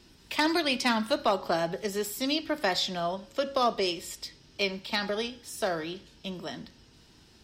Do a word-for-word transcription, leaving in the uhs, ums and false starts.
Camberley Town Football Club is a semi-professional football based in Camberley, Surrey, England.